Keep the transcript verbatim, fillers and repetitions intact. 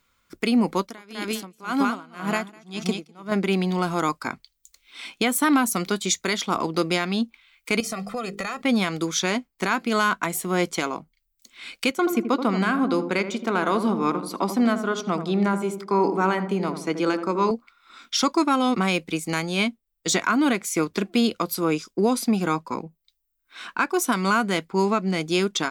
K príjmu potravy som plánovala nahrať už niekedy v novembri minulého roka. Ja sama som totiž prešla obdobiami, kedy som kvôli trápeniam duše trápila aj svoje telo. Keď som si potom náhodou prečítala rozhovor s osemnásťročnou gymnazistkou Valentínou Sedilekovou, šokovalo ma jej priznanie, že anorexiou trpí od svojich ôsmich rokov. Ako sa mladé pôvabné dievča